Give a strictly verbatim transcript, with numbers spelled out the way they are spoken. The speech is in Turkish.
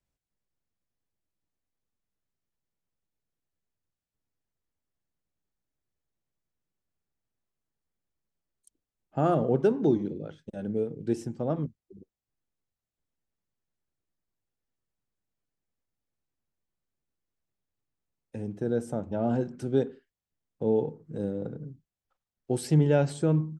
Ha, orada mı boyuyorlar? Yani böyle resim falan mı? Enteresan. Ya tabii o e, o simülasyon